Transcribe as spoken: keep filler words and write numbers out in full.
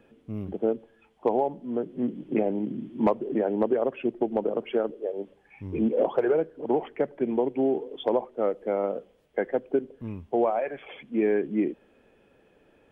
انت فاهم؟ فهو يعني ما يعني ما بيعرفش يطلب، ما بيعرفش يعني مم. خلي بالك روح كابتن برضو صلاح ك ك ككابتن هو عارف ي... ي...